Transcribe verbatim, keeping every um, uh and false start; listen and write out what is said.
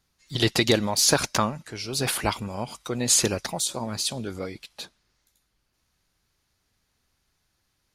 Il est également certain que Joseph Larmor connaissait la transformation de Voigt.